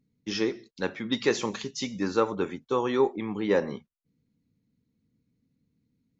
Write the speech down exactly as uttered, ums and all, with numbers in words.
G. La publication critique des œuvres de Vittorio Imbriani.